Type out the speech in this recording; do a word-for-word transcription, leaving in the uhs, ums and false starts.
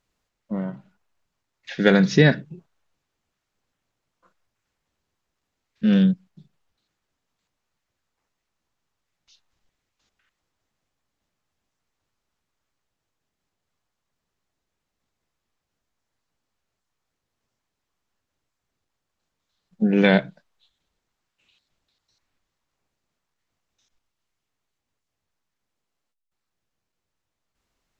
آه. في فالنسيا. مم. لا.